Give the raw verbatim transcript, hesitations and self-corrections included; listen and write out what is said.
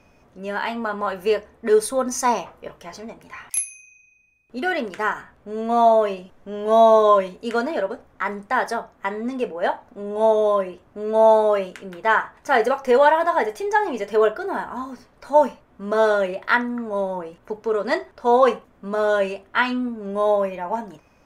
nhờ anh mà mọi việc đều suôn sẻ. 이렇게 하시면 됩니다. 일요일입니다. ngồi, ngồi. 이거는 여러분 앉다죠? 앉는 게 뭐예요? ngồi, ngồi 입니다. 자, 이제 막 대화를 하다가 이제 팀장님이 이제 대화를 끊어요. 아우, thôi, mời anh ngồi. 북부로는 thôi, mời anh ngồi 라고 합니다.